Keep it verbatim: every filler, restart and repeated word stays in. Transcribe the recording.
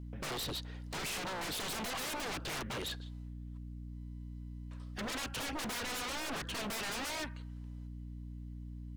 bases. There should also be on military bases. And we're not talking about Iran, we're talking about Iraq.